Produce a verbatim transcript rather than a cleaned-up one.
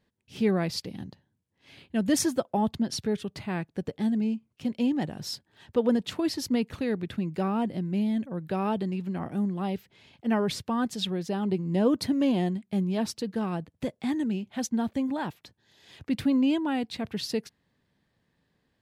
here I stand. You know, this is the ultimate spiritual attack that the enemy can aim at us. But when the choice is made clear between God and man, or God and even our own life, and our response is a resounding no to man and yes to God, the enemy has nothing left. Between Nehemiah chapter six